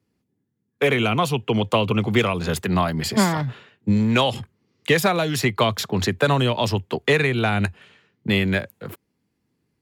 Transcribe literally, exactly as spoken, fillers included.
erillään asuttu, mutta oltu niin kuin virallisesti naimisissa. Mm. No, kesällä yhdeksänkymmentäkaksi, kun sitten on jo asuttu erillään, niin